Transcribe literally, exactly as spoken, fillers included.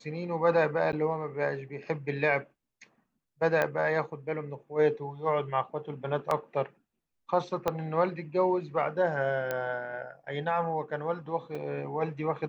سنين وبدأ بقى اللي هو ما بقاش بيحب اللعب، بدأ بقى ياخد باله من اخواته ويقعد مع اخواته البنات اكتر، خاصة ان والدي اتجوز بعدها. اي نعم هو كان والدي واخد والدي واخد